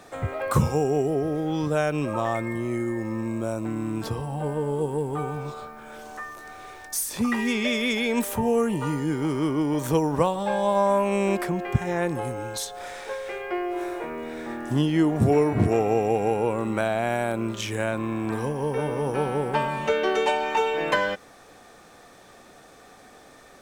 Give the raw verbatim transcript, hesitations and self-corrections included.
Cold and monumental seem for you the wrong companions. You were warm and gentle.